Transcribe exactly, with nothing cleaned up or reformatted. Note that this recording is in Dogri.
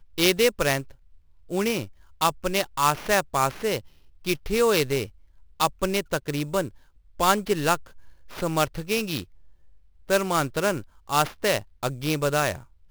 एह्‌दे परैंत्त, उ'नें अपने आस्सै-पास्सै किट्ठे होए दे अपने तकरीबन पंज लक्ख समर्थकें गी धर्मांतरण आस्तै अग्गें बधाया।